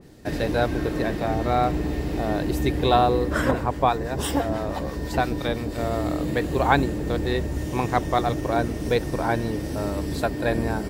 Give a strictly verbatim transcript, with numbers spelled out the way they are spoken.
Saya mengikuti acara uh, Istiqlal menghafal ya uh, pesantren uh, Bait Qur'ani, atau di menghafal Al-Quran Bait Qur'ani uh, pesantrennya